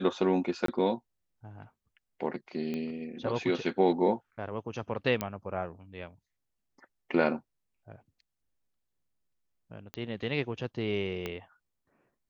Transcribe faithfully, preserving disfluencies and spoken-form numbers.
los álbumes que sacó, Ajá. porque O sea, lo vos sigo escuchás, hace poco, claro, vos escuchás por tema, no por álbum, digamos. claro. Claro. Bueno, tiene, tenés que escucharte